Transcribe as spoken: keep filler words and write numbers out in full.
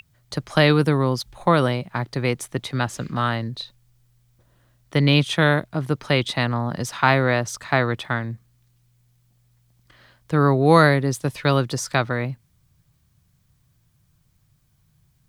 To play with the rules poorly activates the tumescent mind. The nature of the play channel is high risk, high return. The reward is the thrill of discovery.